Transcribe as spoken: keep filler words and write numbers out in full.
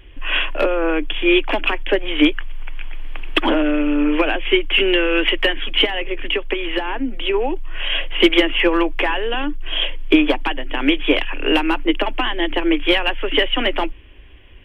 euh, qui est contractualisé. Euh, voilà, c'est une, c'est un soutien à l'agriculture paysanne, bio, c'est bien sûr local, et il n'y a pas d'intermédiaire. La M A P n'étant pas un intermédiaire, l'association n'étant